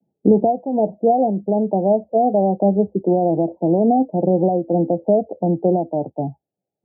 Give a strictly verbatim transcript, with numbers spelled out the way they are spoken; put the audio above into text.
Local comercial en planta baixa de la casa situada a Barcelona, carrer Blai trenta-set, on té la porta.